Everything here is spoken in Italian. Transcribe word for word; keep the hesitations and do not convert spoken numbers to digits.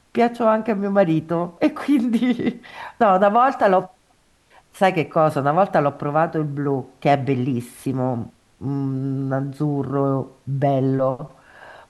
piaccio anche a mio marito e quindi no, una volta l'ho, sai che cosa? Una volta l'ho provato il blu, che è bellissimo, un azzurro bello,